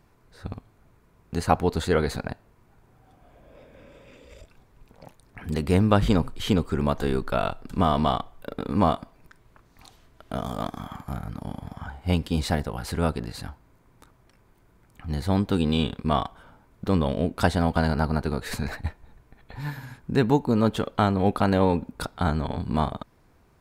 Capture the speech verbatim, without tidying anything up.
そうでサポートしてるわけですよね。で現場火の火の車というか、まあまあまあ あ, あの返金したりとかするわけですよ。でその時にまあどんどん会社のお金がなくなっていくわけですね。で僕のちょあのお金をあのま